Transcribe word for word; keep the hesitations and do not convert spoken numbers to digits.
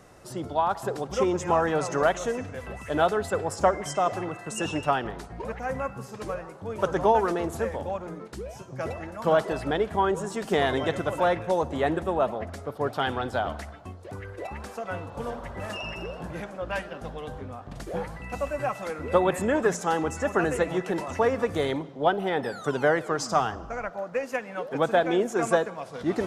See blocks that will change Mario's direction, and others that will start and stop him with precision timing. But the goal remains simple. Collect as many coins as you can and get to the flagpole at the end of the level before time runs out. But what's new this time, what's different, is that you can play the game one-handed for the very first time. And what that means is that you can